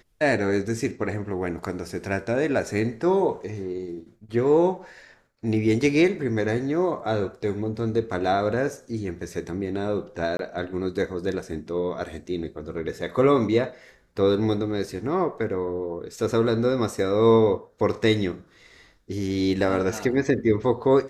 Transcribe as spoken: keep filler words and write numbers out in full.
Claro, es decir, por ejemplo, bueno, cuando se trata del acento, eh, yo ni bien llegué el primer año, adopté un montón de palabras y empecé también a adoptar algunos dejos del acento argentino. Y cuando regresé a Colombia, todo el mundo me decía, no, pero estás hablando demasiado porteño. Y la verdad es que me Ajá. sentí un poco